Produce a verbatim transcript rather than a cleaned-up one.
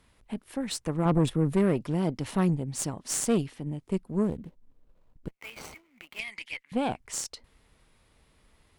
At first the robbers were very glad to find themselves safe in the thick wood, but they soon began to get vexed.